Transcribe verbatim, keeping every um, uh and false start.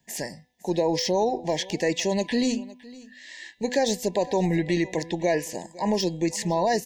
Куда ушел ваш китайчонок Ли? Вы, кажется, потом любили португальца, а может быть, с малайцем.